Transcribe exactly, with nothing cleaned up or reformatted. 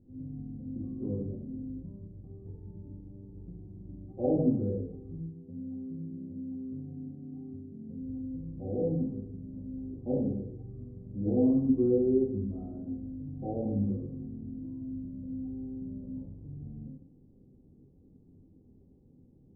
Historia. Hombre. Hombre. Hombre. One brave man. Hombre.